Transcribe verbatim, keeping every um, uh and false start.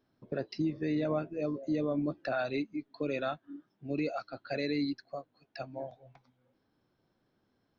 Koperative y'abamotari ikorera muri aka karere yitwa Cotamohu.